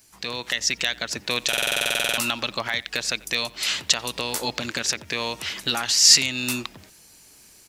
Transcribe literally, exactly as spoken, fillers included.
तो कैसे क्या कर सकते हो, चाहे नंबर को हाइड कर सकते हो, चाहो तो ओपन कर सकते हो, लास्ट सीन